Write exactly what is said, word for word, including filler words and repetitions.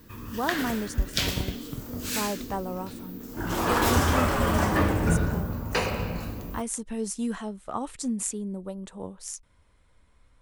Well, my little fellow, cried Bellerophon, I suppose you have often seen the winged horse.